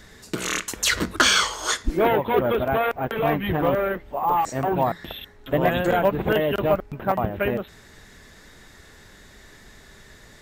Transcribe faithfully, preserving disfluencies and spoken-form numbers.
Yo, coach, bro, I, I, I love you, bro. Wow. M one. The next round is a jump fire.